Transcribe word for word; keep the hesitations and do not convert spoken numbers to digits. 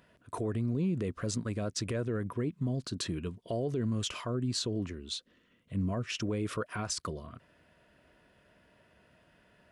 Accordingly, they presently got together a great multitude of all their most hardy soldiers, and marched away for Ascalon.